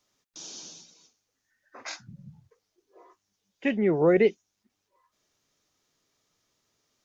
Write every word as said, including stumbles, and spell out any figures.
Didn't you write it?